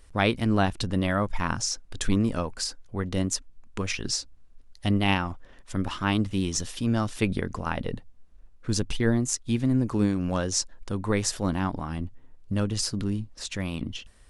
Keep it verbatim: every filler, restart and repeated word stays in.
Right and left of the narrow pass between the oaks were dense bushes, and now, from behind these, a female figure glided, whose appearance, even in the gloom, was, though graceful in outline, noticeably strange.